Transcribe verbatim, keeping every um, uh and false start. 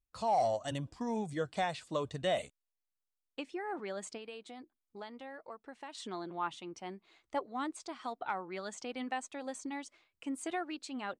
Call and improve your cash flow today. If you're a real estate agent, lender, or professional in Washington that wants to help our real estate investor listeners, consider reaching out